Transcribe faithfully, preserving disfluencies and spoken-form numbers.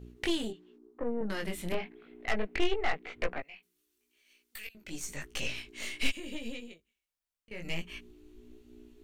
ピーというのはですね、あのピーナッツとかね、グリーンピースだっけっていうね、